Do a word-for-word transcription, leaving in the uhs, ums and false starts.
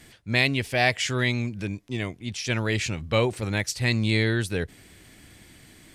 manufacturing the you know each generation of boat for the next ten years. They're